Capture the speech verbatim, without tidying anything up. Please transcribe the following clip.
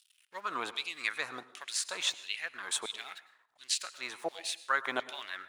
Robin was beginning a vehement protestation that he had no sweetheart, when Stuteley's voice broke in upon him.